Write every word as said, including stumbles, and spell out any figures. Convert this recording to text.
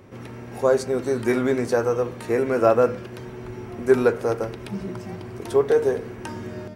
ख्वाहिश नहीं होती, दिल भी नहीं चाहता था, खेल में ज़्यादा दिल लगता था, तो छोटे थे।